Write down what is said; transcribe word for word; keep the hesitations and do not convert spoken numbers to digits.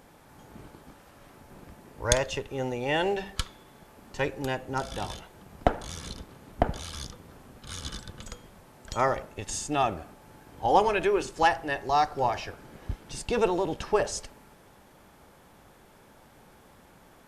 Ratchet in the end, tighten that nut down. All right, it's snug. All I want to do is flatten that lock washer. Just give it a little twist.